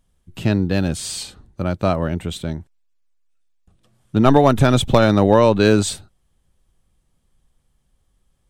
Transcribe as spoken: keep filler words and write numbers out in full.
Ken Dennis that I thought were interesting. The number one tennis player in the world is